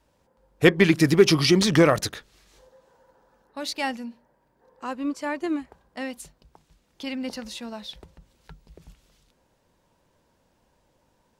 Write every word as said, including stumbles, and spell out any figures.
Hep birlikte dibe çökeceğimizi gör artık. Hoş geldin. Abim içeride mi? Evet. Kerim'le çalışıyorlar.